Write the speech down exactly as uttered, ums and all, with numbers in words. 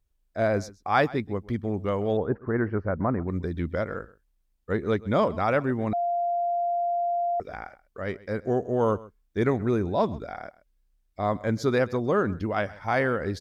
as I think what people will go, well, if creators just had money, wouldn't they do better? Right? Like, no, not everyone for that, right? And, or, or they don't really love that. Um, and so they have to learn, do I hire a